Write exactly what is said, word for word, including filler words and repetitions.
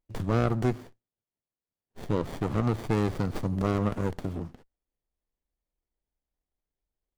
waardig, zoals Johannes zei, zijn sandalen uit te doen.